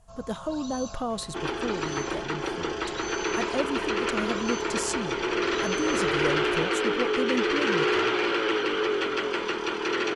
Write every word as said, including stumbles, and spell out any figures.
but the whole now passes before me again in thought, and everything that I have lived to see, and these are the old thoughts with what they may bring with them.